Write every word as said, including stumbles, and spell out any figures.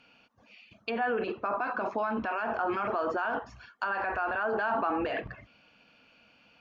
Era l'únic papa que fou enterrat al nord dels Alps, a la catedral de Bamberg.